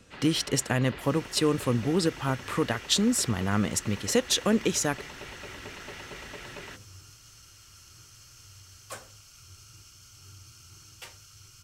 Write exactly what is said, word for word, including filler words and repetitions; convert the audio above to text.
Dicht ist eine Produktion von Bose Park Productions. Mein Name ist Micky Sitsch und ich sag